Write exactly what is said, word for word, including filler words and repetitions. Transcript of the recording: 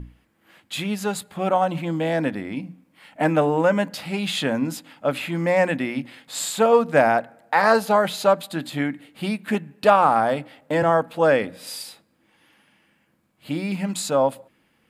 Jesus put on humanity and the limitations of humanity so that as our substitute, he could die in our place. He himself